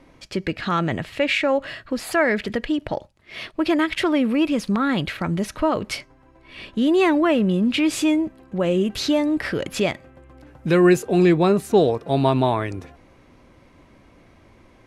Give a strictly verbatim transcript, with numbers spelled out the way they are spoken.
to become an official who served the people. We can actually read his mind from this quote. 一念为民之心，为天可见. There is only one thought on my mind.